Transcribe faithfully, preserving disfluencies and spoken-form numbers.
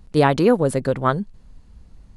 The idea was a good one.